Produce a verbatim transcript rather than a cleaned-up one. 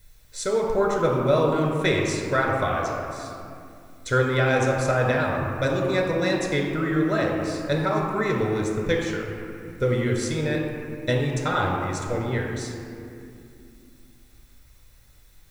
So a portrait of a well-known face gratifies us. Turn the eyes upside down by looking at the landscape through your legs, and how agreeable is the picture, though you have seen it any time these twenty years.